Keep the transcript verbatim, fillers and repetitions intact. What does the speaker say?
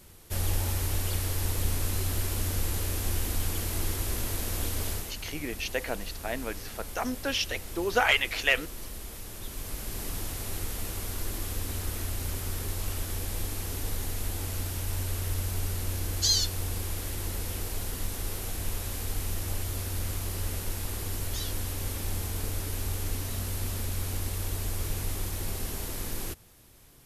Ich kriege den Stecker nicht rein, weil diese verdammte Steckdose eine klemmt.